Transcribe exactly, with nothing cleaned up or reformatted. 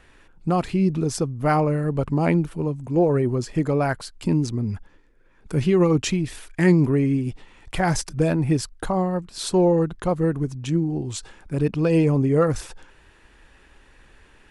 Not heedless of valor, but mindful of glory, was Higelac's kinsman. The hero chief, angry, cast then his carved sword covered with jewels, that it lay on the earth,